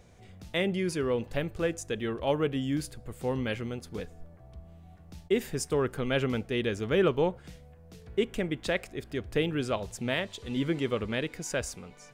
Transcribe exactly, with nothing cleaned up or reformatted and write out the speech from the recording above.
and use your own templates that you're already used to perform measurements with. If historical measurement data is available, it can be checked if the obtained results match and even give automatic assessments.